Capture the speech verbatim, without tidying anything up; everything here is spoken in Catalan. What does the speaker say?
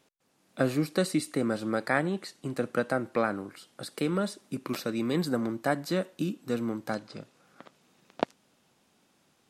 Ajusta sistemes mecànics interpretant plànols, esquemes i procediments de muntatge i desmuntatge.